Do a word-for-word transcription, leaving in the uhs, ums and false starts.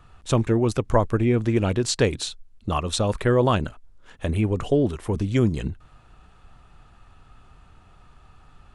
Sumter was the property of the United States, not of South Carolina, and he would hold it for the Union